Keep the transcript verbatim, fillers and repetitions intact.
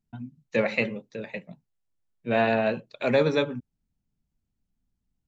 بتبقى حلوة، بتبقى حلوة، بتبقى قريبة زي